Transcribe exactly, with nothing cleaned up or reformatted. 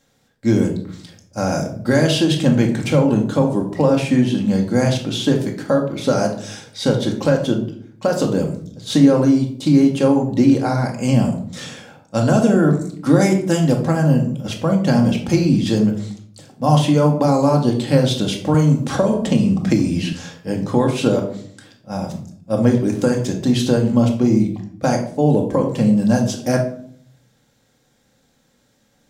Good. Uh, grasses can be controlled in Cover Plus using a grass-specific herbicide such as clethodim, C L E T H O D I M. Another great thing to plant in springtime is peas, and Mossy Oak Biologic has the spring protein peas. And of course, uh, uh, I immediately think that these things must be packed full of protein, and that's at